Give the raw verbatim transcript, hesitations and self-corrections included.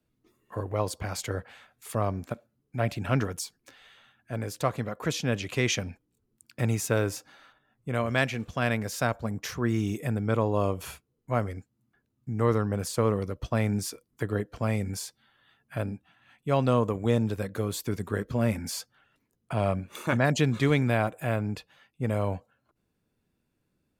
or Wells pastor from the nineteen hundreds, and is talking about Christian education. And he says, you know, imagine planting a sapling tree in the middle of, well, I mean, northern Minnesota or the plains, the Great Plains. And you all know the wind that goes through the Great Plains. Um, imagine doing that and, you know,